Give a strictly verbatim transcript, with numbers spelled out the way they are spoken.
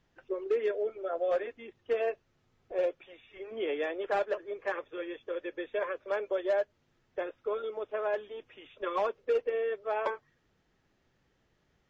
جمله اون مواردی است که پیشینیه، یعنی قبل از این که افزایش داده بشه حتما باید دستگاه متولی پیشنهاد بده و